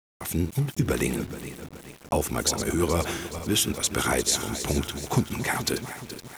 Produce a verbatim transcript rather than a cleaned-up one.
und Überlingen. Aufmerksame Hörer wissen das bereits vom Punkt Kundenkarte.